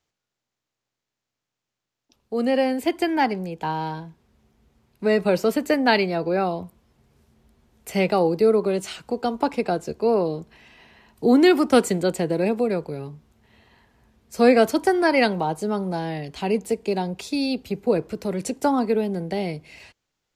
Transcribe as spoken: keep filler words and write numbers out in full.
오늘은 셋째 날입니다. 왜 벌써 셋째 날이냐고요? 제가 오디오록을 자꾸 깜빡해가지고 오늘부터 진짜 제대로 해보려고요. 저희가 첫째 날이랑 마지막 날 다리 찢기랑 키 비포 애프터를 측정하기로 했는데